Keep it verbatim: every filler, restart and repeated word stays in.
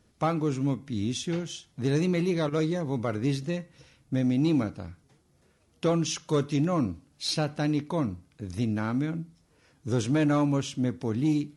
παγκοσμιοποιήσεως, δηλαδή με λίγα λόγια βομβαρδίζεται με μηνύματα των σκοτεινών σατανικών δυνάμεων, δοσμένα όμως με πολύ